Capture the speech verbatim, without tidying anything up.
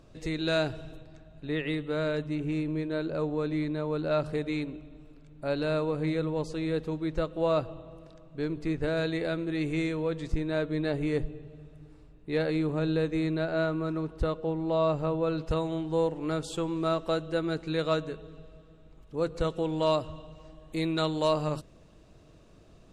الله لعباده من الأولين والآخرين، ألا وهي الوصية بتقواه بامتثال أمره واجتناب نهيه. يا أيها الذين آمنوا اتقوا الله ولتنظر نفس ما قدمت لغد واتقوا الله إن الله